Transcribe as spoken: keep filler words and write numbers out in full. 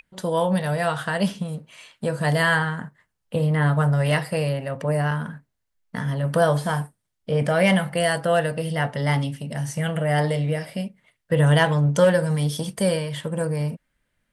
To Go me la voy a bajar y, y ojalá, eh, nada, cuando viaje lo pueda, nada, lo pueda usar. Eh, todavía nos queda todo lo que es la planificación real del viaje, pero ahora con todo lo que me dijiste, yo creo que